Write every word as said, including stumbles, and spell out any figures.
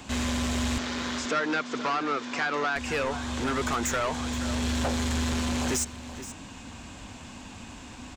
Starting up the bottom of Cadillac Hill, Rubicon Trail. This